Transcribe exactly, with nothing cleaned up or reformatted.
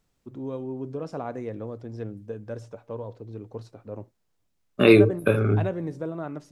وت- والدراسه العاديه اللي هو تنزل الد- الدرس تحضره او تنزل الكورس تحضره. انا ايوه بن... فاهم. انا بالنسبه لي انا عن نفسي